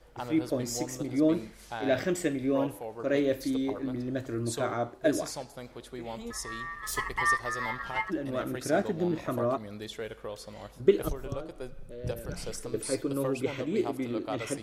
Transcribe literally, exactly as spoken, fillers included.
ثلاثة فاصلة ستة مليون إلى خمسة مليون قرية في المليمتر المكعب الواحد. الأنواع من كرات الدم الحمراء بالأطفال بحيث أنه بحديث